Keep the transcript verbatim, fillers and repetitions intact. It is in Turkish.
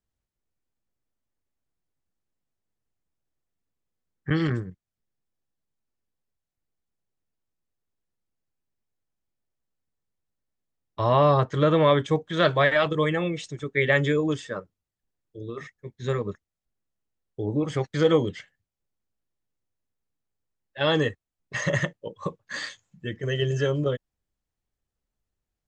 Hmm. Aa, hatırladım abi, çok güzel. Bayağıdır oynamamıştım. Çok eğlenceli olur şu an. Olur. Çok güzel olur. Olur. Çok güzel olur. Yani yakına gelince onu da